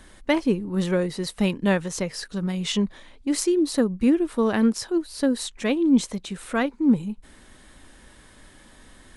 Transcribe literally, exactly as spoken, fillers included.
"Betty," was Rose's faint nervous exclamation, "you seem so beautiful and so, so strange that you frighten me."